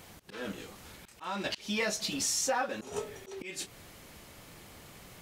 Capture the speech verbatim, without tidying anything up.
Damn you. On the P S T seven, it's